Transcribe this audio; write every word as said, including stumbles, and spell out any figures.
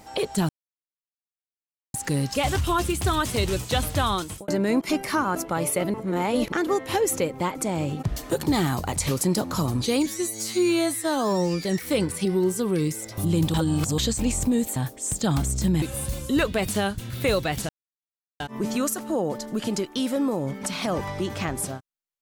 It does good. Get the party started with Just Dance. Order Moonpig cards by seventh of May and we'll post it that day. Book now at Hilton dot com. James is two years old and thinks he rules the roost. Lindor lusciously smoother starts to melt. Look better, feel better. With your support, we can do even more to help beat cancer.